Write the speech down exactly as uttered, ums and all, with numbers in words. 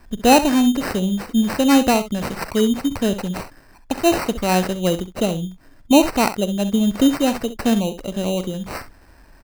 The girl behind the scenes in the semi-darkness of screens and curtains assessed the prize awaited Jane, more startling than the enthusiastic tumult of her audience.